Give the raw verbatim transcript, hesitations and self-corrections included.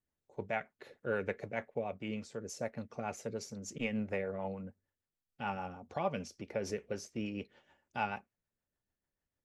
Quebec or the Quebecois being sort of second-class citizens in their own uh, province, because it was the uh,